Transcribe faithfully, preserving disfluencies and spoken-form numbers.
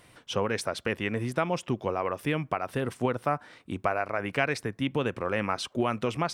sobre esta especie. Necesitamos tu colaboración para hacer fuerza y para erradicar este tipo de problemas. Cuantos más